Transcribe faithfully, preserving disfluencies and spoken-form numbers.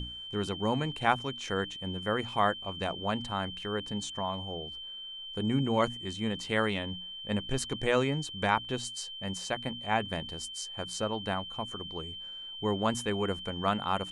There is a Roman Catholic church in the very heart of that one-time Puritan stronghold. The New North is Unitarian, and Episcopalians, Baptists, and Second Adventists have settled down comfortably, where once they would have been run out of